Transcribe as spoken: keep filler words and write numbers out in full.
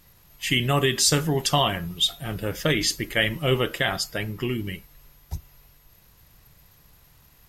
She nodded several times, and her face became overcast and gloomy.